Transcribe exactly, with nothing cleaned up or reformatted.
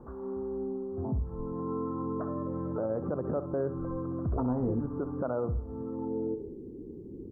Uh, kind of cut there. Oh, nice. Just, just kind of